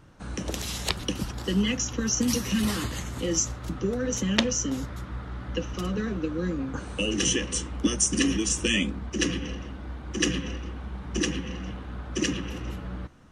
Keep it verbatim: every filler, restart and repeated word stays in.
The next person to come up is Boris Anderson, the father of the room. Oh shit, let's do this thing.